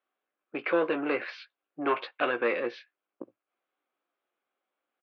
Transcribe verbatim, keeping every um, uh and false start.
We call them lifts, not elevators.